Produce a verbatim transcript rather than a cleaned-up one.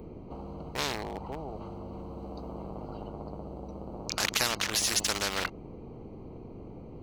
I cannot resist the lever.